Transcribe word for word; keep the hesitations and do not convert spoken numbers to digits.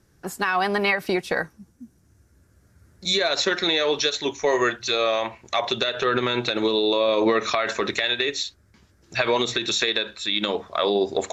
It's now in the near future. Yeah, certainly I will just look forward uh, up to that tournament, and we'll uh, work hard for the candidates. I have honestly to say that, you know, I will, of